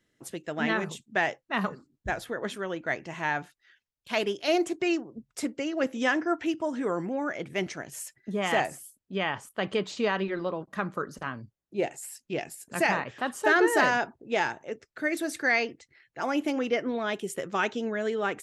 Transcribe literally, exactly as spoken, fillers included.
speak the language, no. but no. that's where it was really great to have Katie and to be, to be with younger people who are more adventurous. Yes. So, yes. That gets you out of your little comfort zone. Yes. Yes. Okay. So that's so thumbs good. Up. Yeah. It, cruise was great. The only thing we didn't like is that Viking really likes